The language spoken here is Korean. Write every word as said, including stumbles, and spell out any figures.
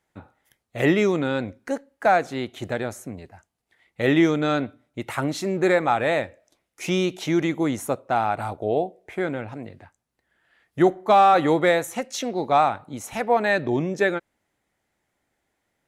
엘리후는 끝까지 기다렸습니다. 엘리후는 이 당신들의 말에 귀 기울이고 있었다라고 표현을 합니다. 욥과 욥의 세 친구가 이 세 번의 논쟁을